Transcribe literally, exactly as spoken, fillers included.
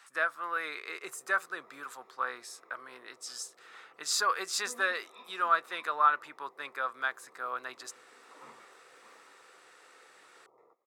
It's definitely, it's definitely a beautiful place. I mean, it's just, it's so, it's just that, you know, I think a lot of people think of Mexico and they just